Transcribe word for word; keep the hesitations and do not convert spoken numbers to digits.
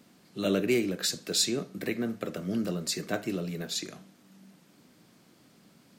L'alegria i l'acceptació regnen per damunt de l'ansietat i l'alienació.